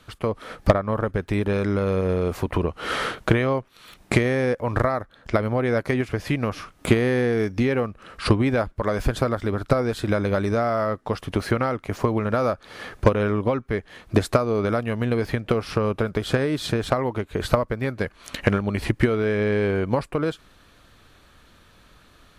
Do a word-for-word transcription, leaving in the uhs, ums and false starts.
esto para no repetir el eh, futuro. Creo que honrar la memoria de aquellos vecinos que dieron su vida por la defensa de las libertades y la legalidad constitucional que fue vulnerada por el golpe de Estado del año mil novecientos treinta y seis es algo que, que estaba pendiente en el municipio de Móstoles.